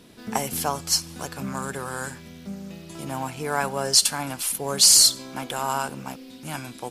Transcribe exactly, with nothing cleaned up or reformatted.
I felt like a murderer. You know, here I was trying to force my dog, my, you know,